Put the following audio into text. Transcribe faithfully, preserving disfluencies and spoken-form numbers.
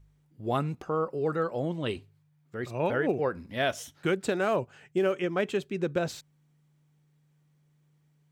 One per order only. Very, oh, very important. Yes. Good to know. You know, it might just be the best